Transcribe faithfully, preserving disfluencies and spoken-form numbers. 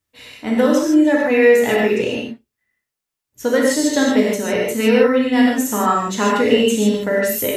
And those who need our prayers every day. So let's just jump into it. Today we're reading out of Psalm chapter eighteen, verse six.